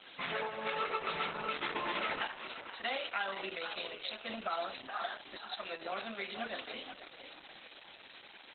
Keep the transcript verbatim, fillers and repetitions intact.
Today I will be making chicken balance. This is from the northern region of Italy.